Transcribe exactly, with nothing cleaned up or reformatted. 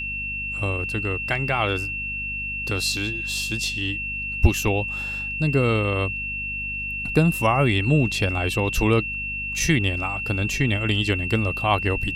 呃这个尴尬的的时时期不说，那个跟 Ferrari 目前来说，除了去年啦，可能去年二零一九年跟 Leclerc 有比